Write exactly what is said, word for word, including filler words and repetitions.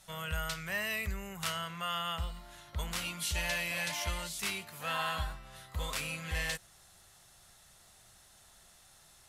עולמנו המר, אומרים שיש עוד תקווה, קוראים ל...